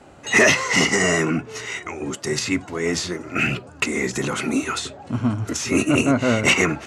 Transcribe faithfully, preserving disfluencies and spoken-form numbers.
Usted sí, pues, que es de los míos. Sí.